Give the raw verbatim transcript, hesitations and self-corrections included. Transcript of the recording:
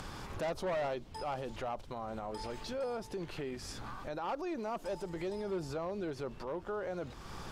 That's why I, I had dropped mine. I was like, just in case. And oddly enough, at the beginning of the zone, there's a broker and a